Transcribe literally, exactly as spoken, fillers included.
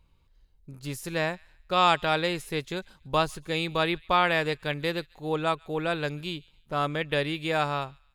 जिसलै घाट आह्‌ले हिस्से च बस्स केईं बारी प्हाड़ै दे कंढे दे कोला कोला लंघी तां में डरी गेआ हा।